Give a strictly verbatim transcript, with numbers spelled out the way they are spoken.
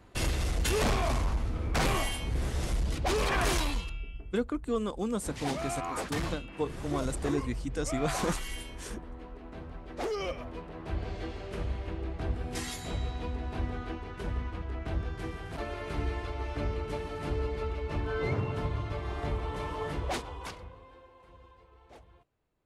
Pero creo que uno, uno se como que se acostumbra como a las teles viejitas igual.